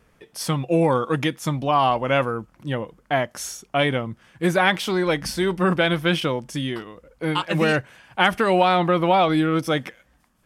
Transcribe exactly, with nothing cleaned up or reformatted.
some ore or get some blah, whatever, you know, X item is actually like super beneficial to you. And uh, the, where after a while in Breath of the Wild, you know, it's like,